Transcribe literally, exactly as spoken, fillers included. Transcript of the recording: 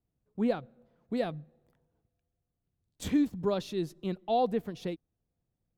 We have, we have toothbrushes in all different shapes.